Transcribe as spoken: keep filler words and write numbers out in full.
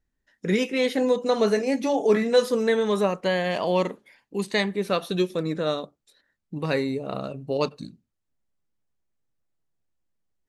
Recreation में उतना मजा नहीं है जो ओरिजिनल सुनने में मजा आता है, और उस टाइम के हिसाब से जो फनी था। भाई यार बहुत।